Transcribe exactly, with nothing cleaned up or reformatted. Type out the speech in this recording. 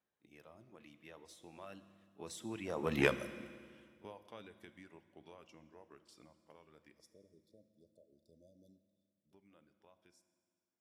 إيران وليبيا والصومال وسوريا واليمن. وقال كبير القضاة جون روبرتس أن القرار الذي أصدره ترامب يقع تماما ضمن نطاق